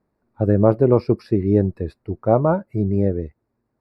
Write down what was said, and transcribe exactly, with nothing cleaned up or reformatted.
Además de los subsiguientes "Tu cama" y "Nieve".